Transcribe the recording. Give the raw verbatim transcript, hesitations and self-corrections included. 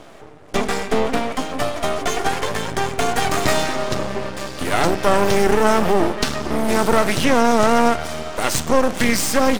Κι αν τα όνειρά μου μια βραδιά τα σκόρπισα